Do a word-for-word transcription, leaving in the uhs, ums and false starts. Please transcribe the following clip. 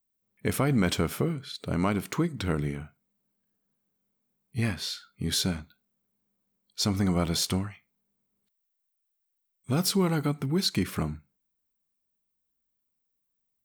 If I'd met her first, I might have twigged earlier. Yes, you said. Something about a story. That's where I got the whiskey from.